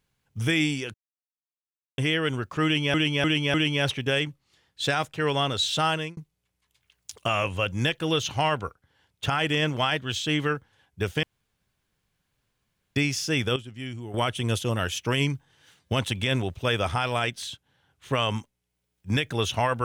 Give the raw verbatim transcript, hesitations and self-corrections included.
The here in recruiting, recruiting, recruiting yesterday, South Carolina signing of uh, Nicholas Harbor, tight end, wide receiver, defense. D C. Those of you who are watching us on our stream, once again, we'll play the highlights from Nicholas Harbor.